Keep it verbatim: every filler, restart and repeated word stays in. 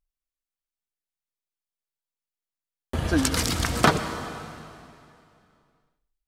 这